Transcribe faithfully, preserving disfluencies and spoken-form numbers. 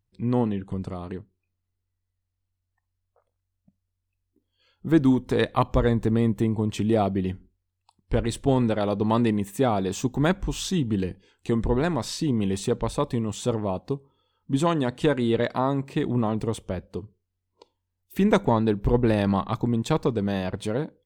non il contrario. Vedute apparentemente inconciliabili. Per rispondere alla domanda iniziale su com'è possibile che un problema simile sia passato inosservato, bisogna chiarire anche un altro aspetto. Fin da quando il problema ha cominciato ad emergere,